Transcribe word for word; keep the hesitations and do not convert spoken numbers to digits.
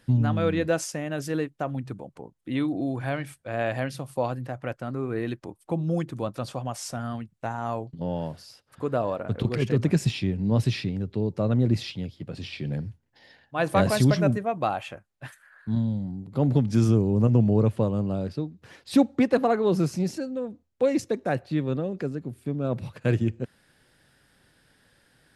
Na maioria Hum, das cenas ele tá muito bom, pô. E o, o Harry, é, Harrison Ford interpretando ele, pô, ficou muito bom, a transformação e tal. nossa. Ficou da hora, Eu, eu tô, eu, gostei eu tenho que muito. assistir, não assisti ainda, tô, tá na minha listinha aqui pra assistir, né? Mas vá É, com a esse último. expectativa baixa. Hum, como, como diz o Nando Moura falando lá, se o, se o Peter falar com você assim, você não põe expectativa, não? Quer dizer que o filme é uma porcaria.